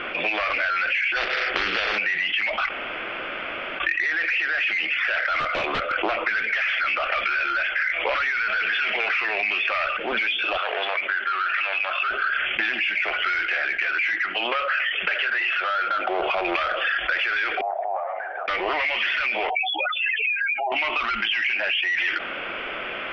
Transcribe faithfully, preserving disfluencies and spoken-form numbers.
bunların eline düşsə, özlərinin dediyi kimi elə fikirləşməyin ki, səhvən atarlar. Lap belə qəsdən də ata bilərlər. Ona görə də bizim qonşuluğumuzda bu cür silahı olan bir dövlətin olması bizim üçün çox böyük təhlükədir. Çünki bunlar bəlkə də İsraildən qorxarlar, bəlkə də yox qorxurlar, amma bizdən qorxurlar. Qorxmazlar və bizim üçün hər şey eləyir.